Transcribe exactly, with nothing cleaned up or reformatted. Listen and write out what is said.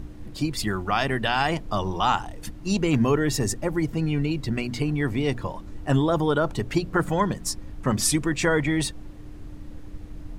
Keeps your ride or die alive. eBay Motors has everything you need to maintain your vehicle and level it up to peak performance. From superchargers